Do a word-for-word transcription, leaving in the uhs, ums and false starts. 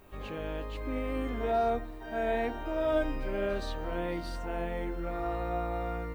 Church below, a wondrous race they run.